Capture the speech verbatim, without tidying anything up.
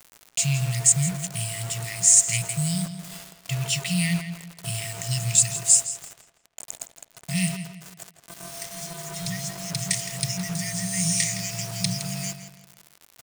See you next month, and you guys stay cool, do what you can, and love yourselves. Bye.